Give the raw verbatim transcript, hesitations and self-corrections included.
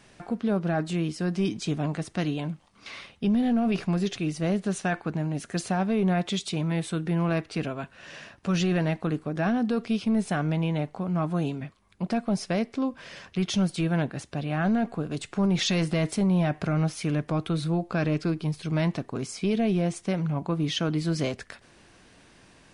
Kuplja, obrađuje i izvodi Đivan Gasparijan. Imena novih muzičkih zvezda svakodnevno iskrsavaju i najčešće imaju sudbinu leptirova. Požive nekoliko dana dok ih ne zameni neko novo ime. U takvom svetlu, ličnost Đivana Gasparijana, koji već puni šest decenija pronosi lepotu zvuka retkog instrumenta koji svira, jeste mnogo više od izuzetka.